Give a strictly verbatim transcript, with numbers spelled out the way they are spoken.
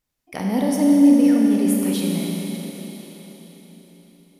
A narozeniny bychom měli stažené.